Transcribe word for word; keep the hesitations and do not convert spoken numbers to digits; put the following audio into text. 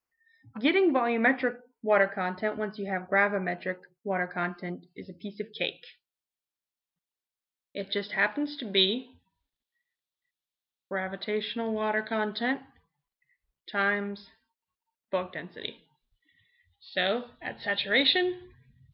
Getting volumetric water content once you have gravimetric water content is a piece of cake. It just happens to be gravitational water content times bulk density. So at saturation,